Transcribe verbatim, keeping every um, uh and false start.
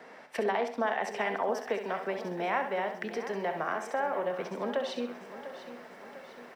Vielleicht mal als kleinen Ausblick noch, welchen Mehrwert bietet denn der Master oder welchen Unterschied